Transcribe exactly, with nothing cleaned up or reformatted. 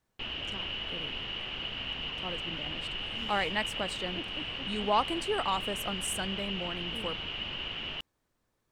Thought has been banished. All right, next question. You walk into your office on Sunday morning before